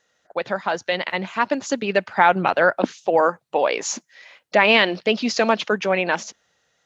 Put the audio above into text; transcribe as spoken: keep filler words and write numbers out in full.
with her husband and happens to be the proud mother of four boys. Diane, thank you so much for joining us.